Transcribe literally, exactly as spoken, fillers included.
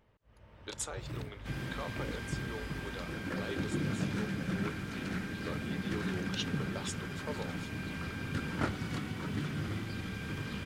Bezeichnungen wie Körpererziehung oder Leibeserziehung wurden wegen ihrer ideologischen Belastung verworfen.